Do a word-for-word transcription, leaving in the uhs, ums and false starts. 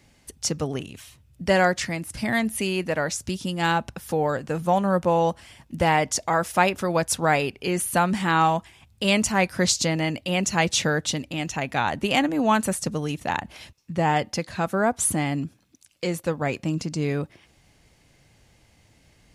to believe. That our transparency, that our speaking up for the vulnerable, that our fight for what's right is somehow anti-Christian and anti-church and anti-God. The enemy wants us to believe that, that to cover up sin is the right thing to do.